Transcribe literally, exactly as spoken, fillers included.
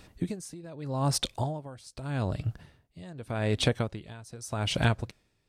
you can see that we lost all of our styling. And if I check out the asset slash application,